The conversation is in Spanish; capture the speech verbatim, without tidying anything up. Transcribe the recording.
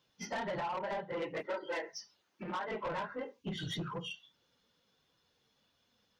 Cita de la obra de Bertolt Brecht, Madre Coraje y sus hijos.